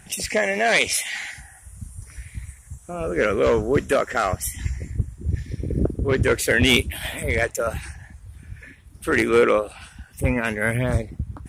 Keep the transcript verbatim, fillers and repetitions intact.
which is kind of nice. Oh, look at a little wood duck house. Wood ducks are neat. They got the pretty little thing on their head.